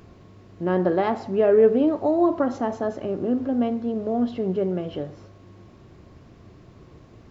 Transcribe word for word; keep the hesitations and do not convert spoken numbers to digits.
nonetheless we are reviewing all our processes and implementing more stringent measures